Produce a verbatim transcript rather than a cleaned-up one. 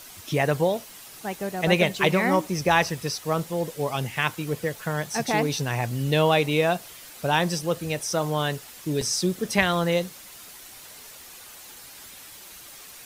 gettable. Like Odell and again, Junior? I don't know if these guys are disgruntled or unhappy with their current situation. Okay. I have no idea. But I'm just looking at someone who is super talented,